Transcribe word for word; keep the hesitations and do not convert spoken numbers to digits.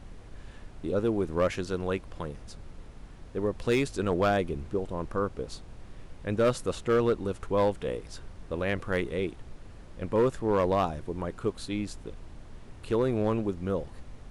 the other with rushes and lake plants. They were placed in a wagon built on purpose, and thus the sterlet lived twelve days, the lamprey eight, and both were alive when my cook seized them, killing one with milk,